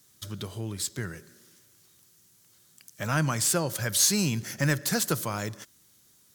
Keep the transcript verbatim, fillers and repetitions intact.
with the Holy Spirit. And I myself have seen and have testified